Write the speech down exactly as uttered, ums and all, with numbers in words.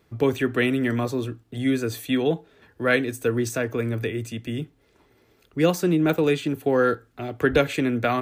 both your brain and your muscles use as fuel, right? It's the recycling of the A T P. We also need methylation for uh, production and balance